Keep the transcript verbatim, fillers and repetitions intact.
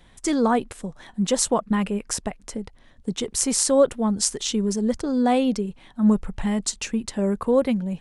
Delightful, and just what Maggie expected. The gypsies saw at once that she was a little lady and were prepared to treat her accordingly.